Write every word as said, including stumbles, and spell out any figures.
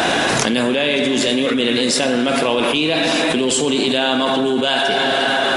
أنه لا يجوز أن يعمل الإنسان المكر والحيلة في الوصول إلى مطلوباته،